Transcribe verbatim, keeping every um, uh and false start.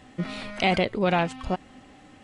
edit what I've played.